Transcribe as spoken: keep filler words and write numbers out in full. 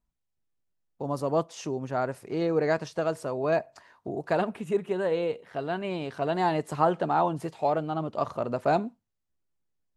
وما ظبطش ومش عارف ايه، ورجعت اشتغل سواق وكلام كتير كده، ايه خلاني خلاني يعني اتسحلت معاه ونسيت حوار ان انا متاخر ده، فاهم؟